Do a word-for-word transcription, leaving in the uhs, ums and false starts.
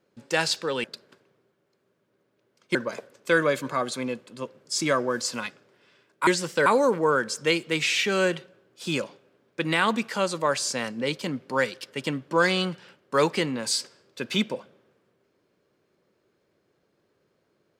desperately. Third way. Third way from Proverbs, we need to see our words tonight. Here's the third. Our words, they, they should heal. But now because of our sin, they can break. They can bring brokenness to people.